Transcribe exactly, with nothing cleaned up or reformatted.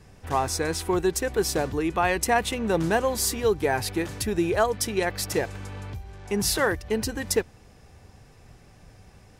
Process for the tip assembly by attaching the metal seal gasket to the L T X tip. Insert into the tip.